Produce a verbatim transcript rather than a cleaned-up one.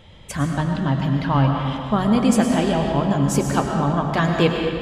產品同埋平台，話呢啲實體有可能涉及網絡間諜。